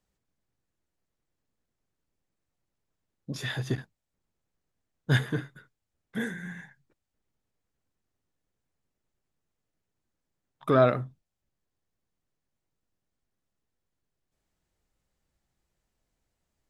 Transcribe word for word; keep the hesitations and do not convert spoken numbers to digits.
Ya, ya. Claro.